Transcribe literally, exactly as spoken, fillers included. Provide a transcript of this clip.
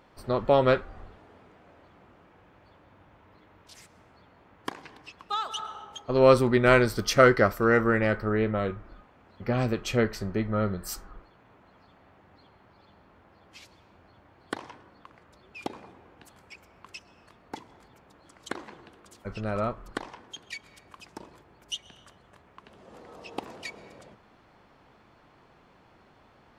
Let's not bomb it. Otherwise we'll be known as the choker forever in our career mode. The guy that chokes in big moments. Open that up.